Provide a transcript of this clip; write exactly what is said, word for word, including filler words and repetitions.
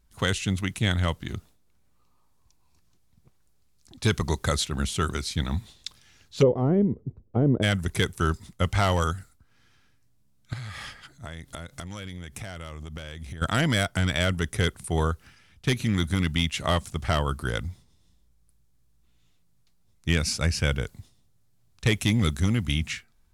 questions, we can't help you. Typical customer service, you know. So I'm I'm advocate for a power. I, I I'm letting the cat out of the bag here. I'm a, an advocate for taking Laguna Beach off the power grid. Yes, I said it. Taking Laguna Beach